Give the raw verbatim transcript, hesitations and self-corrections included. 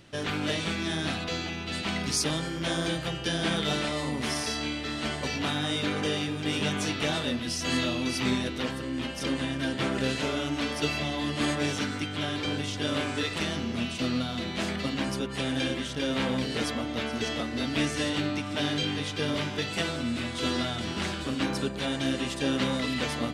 länger, die Sonne kommt heraus. Ob Mai oder Juni, ganz egal, wir müssen raus. Wir treffen uns zu Männern oder hören uns zu Frauen. Und wir sind die kleinen Lichter und wir kennen uns schon lang. Von uns wird keiner Richter und das macht uns nicht spannend. Denn wir sind die kleinen Lichter und wir kennen uns schon lang. Von uns wird keiner Richter und das macht